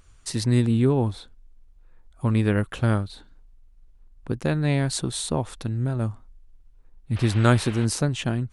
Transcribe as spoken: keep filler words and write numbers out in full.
This is nearly yours, only there are clouds, but then they are so soft and mellow. It is nicer than sunshine.